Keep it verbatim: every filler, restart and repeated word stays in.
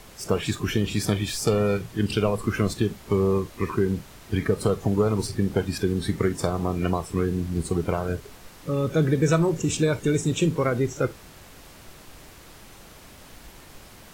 starší, zkušenější, snažíš se jim předávat zkušenosti, trošku jim říkat, co jak funguje, nebo se tím každý stejně musí projít sám a nemá co jim něco vyprávět? Uh, tak kdyby za mnou přišli a chtěli s něčím poradit, tak